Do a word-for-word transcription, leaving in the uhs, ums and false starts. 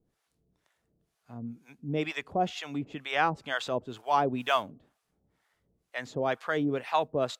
Um, maybe the question we should be asking ourselves is why we don't. And so I pray you would help us